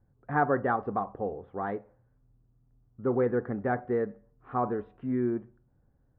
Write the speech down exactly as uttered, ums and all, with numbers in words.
have our doubts about polls, right? The way they're conducted, how they're skewed,